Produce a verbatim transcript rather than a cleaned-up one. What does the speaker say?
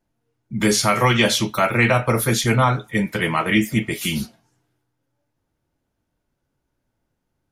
Desarrolla su carrera profesional entre Madrid y Pekín.